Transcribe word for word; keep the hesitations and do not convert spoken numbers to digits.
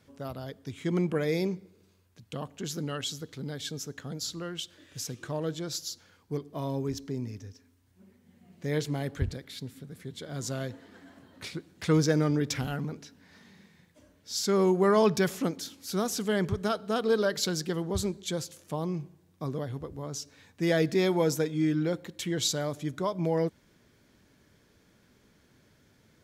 that out. The human brain, the doctors, the nurses, the clinicians, the counsellors, the psychologists will always be needed. There's my prediction for the future as I cl- close in on retirement. So we're all different. So that's a very important, that, that little exercise I gave, it wasn't just fun, although I hope it was. The idea was that you look to yourself, you've got moral